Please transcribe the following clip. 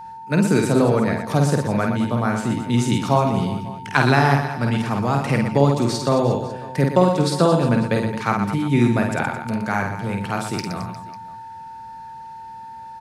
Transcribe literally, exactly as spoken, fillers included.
หนังสือ slow เนี่ยคอนเซ็ปต์ของมันมีประมาณสี่มีสี่ข้อนี้อันแรกมันมีคำว่า tempo giusto tempo giusto เนี่ยมันเป็นคำที่ยืมมาจากวงการเพลงคลาสสิกเนาะ